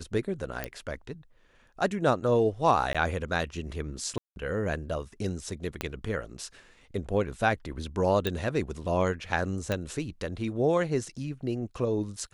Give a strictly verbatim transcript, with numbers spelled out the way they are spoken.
was bigger than I expected. I do not know why I had imagined him slender and of insignificant appearance. In point of fact, he was broad and heavy, with large hands and feet, and he wore his evening clothes